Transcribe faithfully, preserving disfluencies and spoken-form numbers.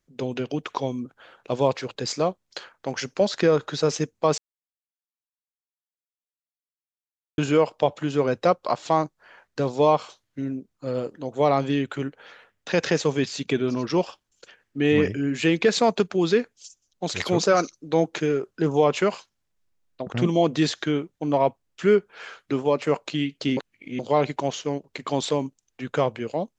dans des routes comme la voiture Tesla. Donc, je pense que, que ça s'est passé plusieurs, par plusieurs étapes afin d'avoir une, euh, donc voilà, un véhicule très, très sophistiqué de nos jours. Mais Oui, euh, j'ai une question à te poser en ce bien qui sûr. concerne donc euh, les voitures. Donc tout le Mhm. monde dit qu'on n'aura plus de voitures qui, qui, voilà, qui consomment, qui consomment du carburant.